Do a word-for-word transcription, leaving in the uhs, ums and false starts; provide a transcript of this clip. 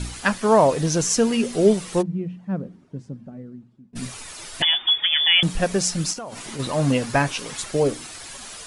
After all, it is a silly, old fogyish habit, this of diary keeping. And Pepys himself was only a bachelor spoiler.